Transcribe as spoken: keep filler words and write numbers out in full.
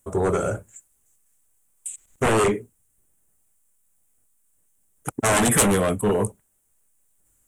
多的会，啊，你可能没玩过。